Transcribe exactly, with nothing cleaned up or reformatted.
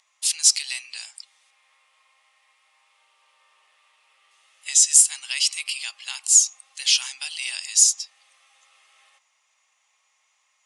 Offenes Gelände. Es ist ein rechteckiger Platz, der scheinbar leer ist.